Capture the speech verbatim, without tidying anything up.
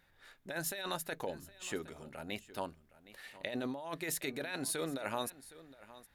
Den senaste kom tjugonitton. En magisk gräns under hans